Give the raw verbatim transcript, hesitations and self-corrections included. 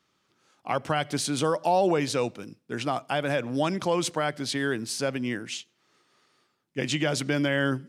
Our practices are always open. There's not, I haven't had one closed practice here in seven years. Guys, you guys have been there